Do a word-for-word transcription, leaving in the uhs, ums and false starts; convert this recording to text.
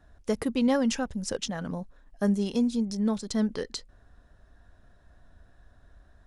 There could be no entrapping such an animal, and the Indian did not attempt it.